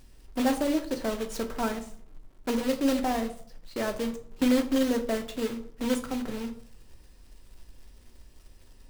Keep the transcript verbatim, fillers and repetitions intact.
And as I looked at her with surprise, and a little embarrassed, she added, "He made me live there too, in his company."